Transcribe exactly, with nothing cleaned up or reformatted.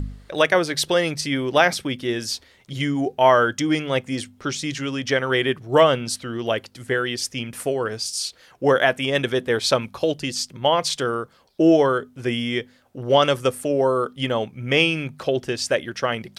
like I was explaining to you last week, is you are doing like these procedurally generated runs through like various themed forests where at the end of it, there's some cultist monster or the one of the four, you know, main cultists that you're trying to